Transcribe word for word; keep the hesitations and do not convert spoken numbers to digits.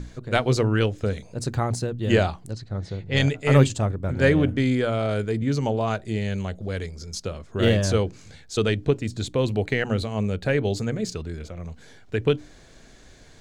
Okay. That was a real thing. That's a concept. Yeah, yeah. That's a concept. And, yeah. and I know what you're talking about. They now, would yeah. be uh, they'd use them a lot in like weddings and stuff, right? Yeah. So so they'd put these disposable cameras on the tables, and they may still do this. I don't know. They put